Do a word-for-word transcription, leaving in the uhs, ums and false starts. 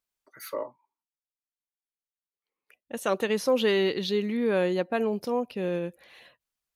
très fort. C'est intéressant, j'ai, j'ai lu euh, il n'y a pas longtemps que